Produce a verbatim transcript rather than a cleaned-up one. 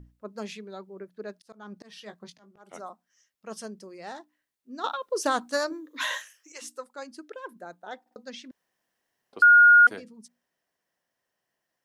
podnosimy do góry, które co nam też jakoś tam bardzo tak. procentuje. No a poza tym jest to w końcu prawda, tak? Podnosimy... To